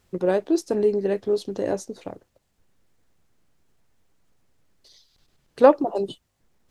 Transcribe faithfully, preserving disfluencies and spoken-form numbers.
Wenn du bereit bist, dann legen wir direkt los mit der ersten Frage. Glaubt man eigentlich,